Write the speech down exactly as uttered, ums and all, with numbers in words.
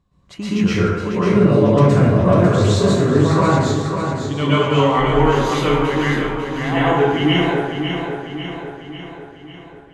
Teacher, it's been a long time. My brother or sister is Christ. You know, Bill, our Lord is so true. Now that we know